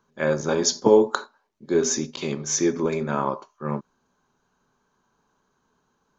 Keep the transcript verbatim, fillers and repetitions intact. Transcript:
As I spoke, Gussie came sidling out from